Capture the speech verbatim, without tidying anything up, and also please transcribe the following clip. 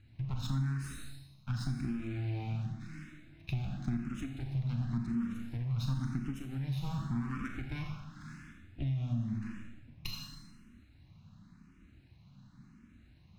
personas así que, que, que el proyecto tenga compatibilidad. Queremos ser respetuosos con eso, poder respetar. Eh,